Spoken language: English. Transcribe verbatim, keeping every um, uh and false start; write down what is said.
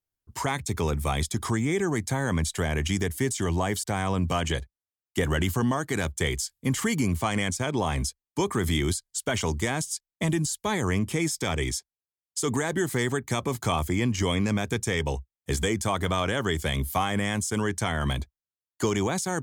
Practical advice to create a retirement strategy that fits your lifestyle and budget. Get ready for market updates, intriguing finance headlines, book reviews, special guests, and inspiring case studies. So grab your favorite cup of coffee and join them at the table as they talk about everything finance and retirement. Go to S R